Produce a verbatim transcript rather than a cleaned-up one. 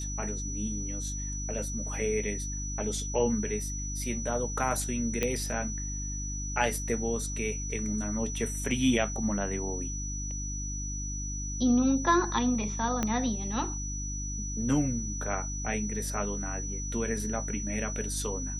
a los niños, a las mujeres, a los hombres, si en dado caso ingresan a este bosque en una noche fría como la de hoy. Y nunca ha ingresado nadie, ¿no? Nunca ha ingresado nadie. Tú eres la primera persona.